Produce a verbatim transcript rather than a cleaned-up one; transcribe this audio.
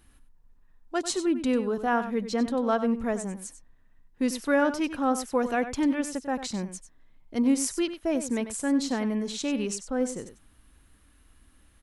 What should we do without her gentle, loving presence, whose frailty calls forth our tenderest affections, and whose sweet face makes sunshine in the shadiest places?